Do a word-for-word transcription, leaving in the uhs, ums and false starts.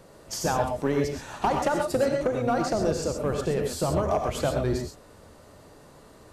south breeze. High temps today pretty nice on this uh, first day of summer, upper seventies.